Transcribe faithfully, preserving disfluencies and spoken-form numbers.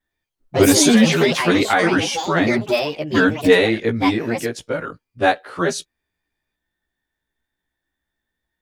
But as soon as you reach for the Irish Spring, your day immediately, your day immediately gets better. That crisp